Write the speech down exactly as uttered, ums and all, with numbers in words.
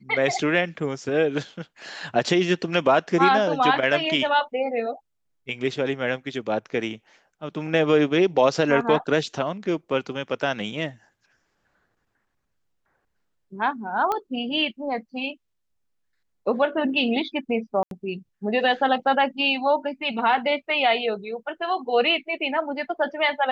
मैं स्टूडेंट हूँ सर। अच्छा, ये जो तुमने बात करी हाँ, ना, तुम जो आज का मैडम ये की, जवाब दे रहे हो। इंग्लिश वाली मैडम की जो बात करी, अब तुमने वही वही बहुत सारे हाँ लड़कों हाँ। का क्रश था उनके ऊपर, तुम्हें पता नहीं है? हाँ हाँ, वो थी ही इतनी अच्छी। ऊपर से उनकी इंग्लिश कितनी स्ट्रांग थी। मुझे तो ऐसा लगता था कि वो किसी बाहर देश से ही आई होगी। ऊपर से वो गोरी इतनी थी ना, मुझे तो सच में ऐसा